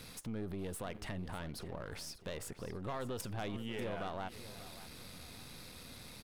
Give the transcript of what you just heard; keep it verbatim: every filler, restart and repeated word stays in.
this movie is like ten times worse, basically, regardless of how you yeah. feel about Last